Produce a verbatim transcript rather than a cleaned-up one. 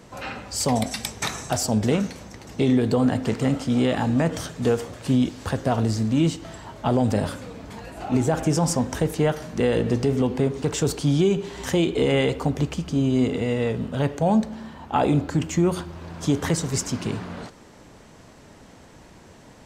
sont assemblés et le donnent à quelqu'un qui est un maître d'œuvre qui prépare les éliges à l'envers. Les artisans sont très fiers de, de développer quelque chose qui est très euh, compliqué, qui euh, répond à une culture qui est très sophistiquée.